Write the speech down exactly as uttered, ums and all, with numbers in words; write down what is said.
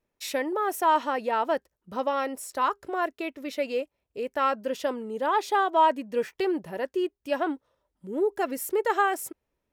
षण्मासाः यावत् भवान् स्टाक् मार्केट् विषये एतादृशं निराशावादिदृष्टिं धरतीत्यहं मूकविस्मितः अस्मि।